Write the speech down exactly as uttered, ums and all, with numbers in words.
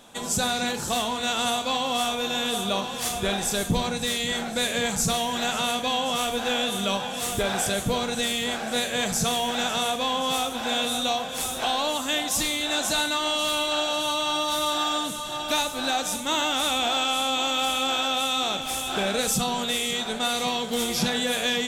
سر خان ابا عبدالله دل سپردیم به احسان ابا عبدالله دل سپردیم به احسان ابا عبدالله آه سینه زنان قبل از مرگ برسانید مرا گوشه ای